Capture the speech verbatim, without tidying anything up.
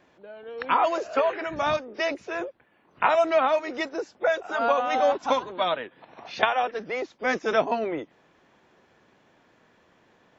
I was talking about Dixon. I don't know how we get to Spencer, but we gonna talk about it. Shout out to D. Spencer, the homie.